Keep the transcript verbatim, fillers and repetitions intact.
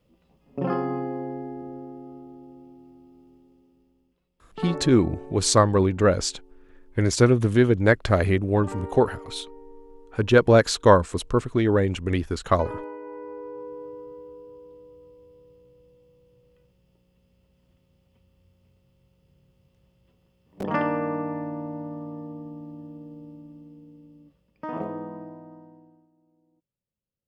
He, too, was somberly dressed, and instead of the vivid necktie he had worn from the courthouse, a jet-black scarf was perfectly arranged beneath his collar.